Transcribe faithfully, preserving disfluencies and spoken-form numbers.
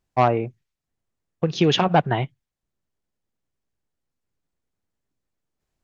พลอยคุณคิวชอบแบบไหน